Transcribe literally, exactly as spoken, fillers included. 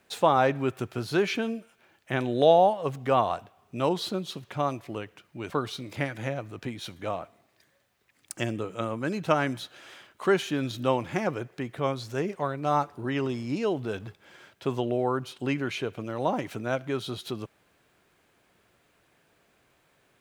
satisfied with the position and law of God. No sense of conflict with a person can't have the peace of God. And uh, many times Christians don't have it because they are not really yielded to the Lord's leadership in their life. And that gives us to the